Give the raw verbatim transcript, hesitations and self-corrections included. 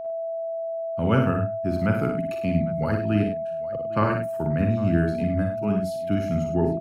However, his method became widely applied for many years in mental institutions worldwide.